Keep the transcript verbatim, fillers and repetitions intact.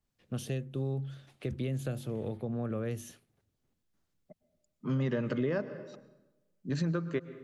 No sé tú qué piensas o, o cómo lo ves. Mira, en realidad, yo siento que